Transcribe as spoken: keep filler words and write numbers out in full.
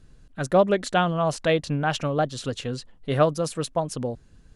As God looks down on our state and national legislatures, he holds us responsible.